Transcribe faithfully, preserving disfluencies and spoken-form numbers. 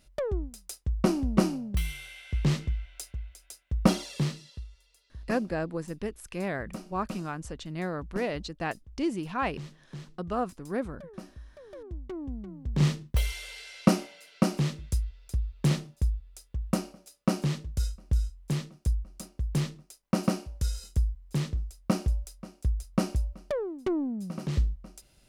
Gub-Gub was a bit scared, walking on such a narrow bridge at that dizzy height above the river.